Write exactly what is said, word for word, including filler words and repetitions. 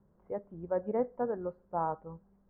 iniziativa diretta dello Stato.